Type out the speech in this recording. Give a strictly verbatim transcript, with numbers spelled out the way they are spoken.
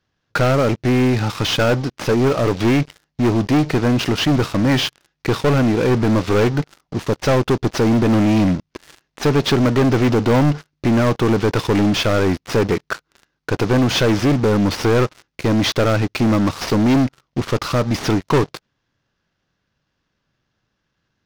קר על פי החשד, צעיר ערבי, יהודי כבן שלושים וחמש, ככל הנראה במברג, ופצע אותו פצעים בינוניים. צוות של מגן דוד אדום פינה אותו לבית החולים שערי צדק. כתבנו שי זילבר מוסר כי המשטרה הקימה מחסומים ופתחה בסריקות